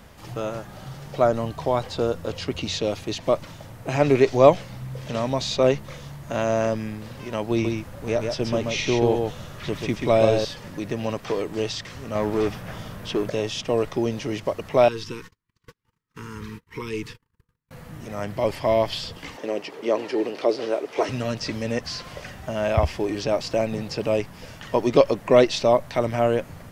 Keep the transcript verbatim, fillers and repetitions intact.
Uh, playing on quite a, a tricky surface, but I handled it well, you know, I must say. Um, you know, we, we had, we had to, to make, make sure there's a few players we didn't want to put at risk, you know, with sort of their historical injuries, but the players that um, played, you know, in both halves, you know, young Jordan Cousins had to play ninety minutes. Uh, I thought he was outstanding today. But we got a great start. Callum Harriott